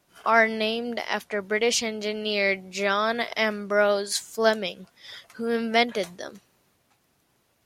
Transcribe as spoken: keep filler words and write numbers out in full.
are named after British engineer John Ambrose Fleming, who invented them.